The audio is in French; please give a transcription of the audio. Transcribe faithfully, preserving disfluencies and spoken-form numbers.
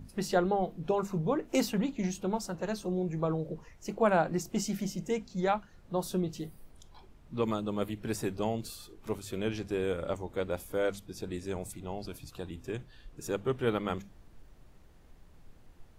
spécialement dans le football, et celui qui justement s'intéresse au monde du ballon rond. C'est quoi la, les spécificités qu'il y a dans ce métier? Dans ma, dans ma vie précédente professionnelle, j'étais avocat d'affaires spécialisé en finance et fiscalité. Et c'est à peu près la même